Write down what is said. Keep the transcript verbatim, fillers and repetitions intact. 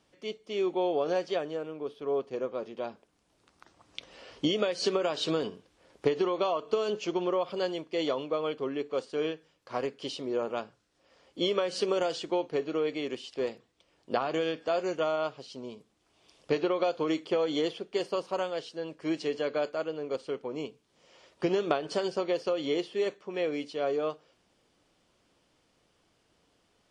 띠띠우고 원하지 아니하는 곳으로 데려가리라. 이 말씀을 하심은 베드로가 어떠한 죽음으로 하나님께 영광을 돌릴 것을 가르치심이라라. 이 말씀을 하시고 베드로에게 이르시되 나를 따르라 하시니 베드로가 돌이켜 예수께서 사랑하시는 그 제자가 따르는 것을 보니 그는 만찬석에서 예수의 품에 의지하여